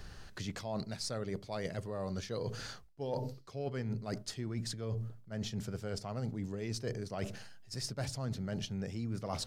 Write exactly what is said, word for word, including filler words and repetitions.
because you can't necessarily apply it everywhere on the show. But Corbyn, like two weeks ago, mentioned for the first time, I think we raised it, it was like, is this the best time to mention that he was the last